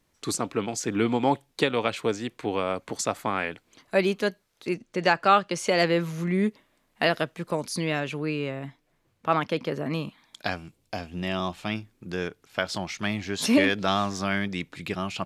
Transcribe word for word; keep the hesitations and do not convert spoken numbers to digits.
tout simplement. C'est le moment qu'elle aura choisi pour, euh, pour sa fin à elle. Oli, toi, tu es d'accord que si elle avait voulu, elle aurait pu continuer à jouer euh, pendant quelques années? Elle, elle venait enfin de faire son chemin jusque dans un des plus grands championnats